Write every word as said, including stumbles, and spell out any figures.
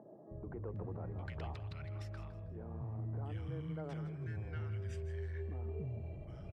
受け取ったことありますか？いやー、残念ながらですね。まあ、